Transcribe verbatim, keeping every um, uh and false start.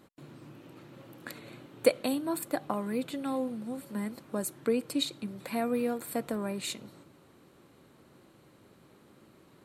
The aim of the original movement was British Imperial Federation.